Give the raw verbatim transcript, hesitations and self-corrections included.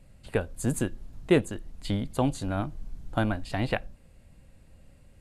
一个直指、电指及中指呢？朋友们想一想。